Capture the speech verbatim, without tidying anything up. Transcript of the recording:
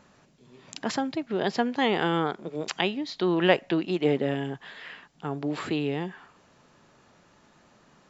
sometime sometime uh I used to like to eat at the uh buffet ah